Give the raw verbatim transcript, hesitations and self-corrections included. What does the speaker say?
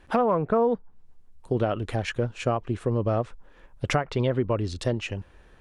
"Hello, Uncle!" called out Lukashka sharply from above, attracting everybody's attention.